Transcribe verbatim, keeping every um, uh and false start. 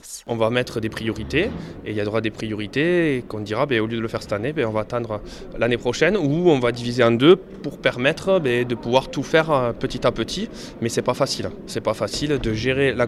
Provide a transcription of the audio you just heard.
On va mettre des priorités et il y aura des priorités et qu'on dira ben, au lieu de le faire cette année, ben, on va attendre l'année prochaine ou on va diviser en deux pour permettre ben, de pouvoir tout faire petit à petit. Mais c'est pas facile. C'est pas facile de gérer la